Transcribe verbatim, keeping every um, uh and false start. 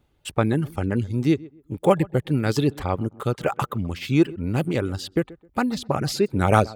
پننین فنڈن ہٕندِ گۄڈٕ پیٹھٕ نظر تھاونہٕ خٲطرٕ اکھ مشیر نہٕ میلنس پیٹھ پننس پانس سۭتۍ ناراض۔